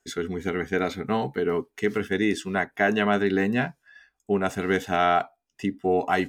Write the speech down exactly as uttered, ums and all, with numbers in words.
sois muy cerveceras o no, pero ¿qué preferís? ¿Una caña madrileña o una cerveza tipo I